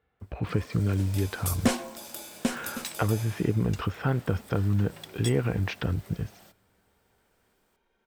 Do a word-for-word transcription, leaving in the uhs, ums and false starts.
professionalisiert haben. Aber es ist eben interessant, dass da so eine Leere entstanden ist.